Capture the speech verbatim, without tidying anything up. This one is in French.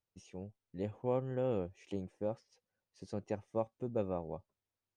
Les Hohenlohe-Schweinfürst, ce sont terres fort peu bavarois.